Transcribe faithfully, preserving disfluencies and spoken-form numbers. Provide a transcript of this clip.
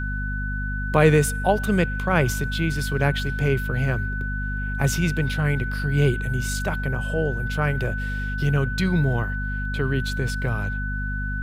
by this ultimate price that Jesus would actually pay for him, as he's been trying to create, and he's stuck in a hole and trying to, you know, do more to reach this God.